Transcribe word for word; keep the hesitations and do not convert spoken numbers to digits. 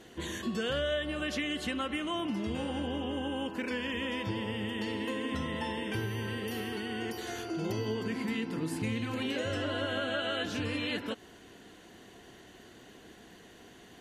День лежить на білому крилі, подих вітру схилює жито.